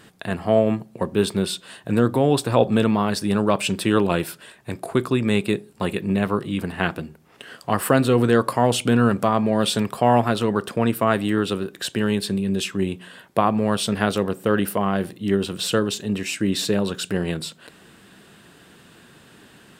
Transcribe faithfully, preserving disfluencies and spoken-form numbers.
and home or business, and their goal is to help minimize the interruption to your life and quickly make it like it never even happened. Our friends over there, Carl Spinner and Bob Morrison. Carl has over twenty-five years of experience in the industry. Bob Morrison has over thirty-five years of service industry sales experience.